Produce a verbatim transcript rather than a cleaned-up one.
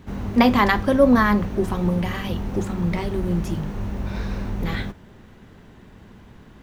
ในฐานะเพื่อนร่วมงานกูฟังมึงได้กูฟังมึงได้รู้จริงๆนะ